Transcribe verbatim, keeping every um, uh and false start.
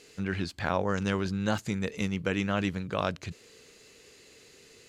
under his power, and there was nothing that anybody, not even God, could.